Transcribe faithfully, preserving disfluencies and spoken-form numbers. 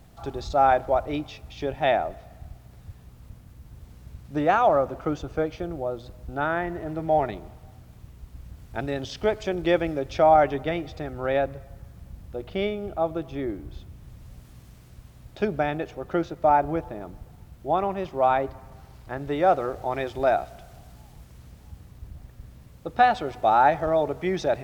to decide what each should have. The hour of the crucifixion was nine in the morning, and the inscription giving the charge against him read, "The King of the Jews." Two bandits were crucified with him, one on his right and the other on his left. The passers-by hurled abuse at him.